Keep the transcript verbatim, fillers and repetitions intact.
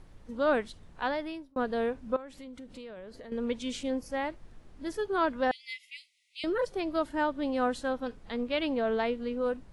words, Aladdin's mother burst into tears, and the magician said, "This is not well, nephew. You must think of helping yourself and, and getting your livelihood."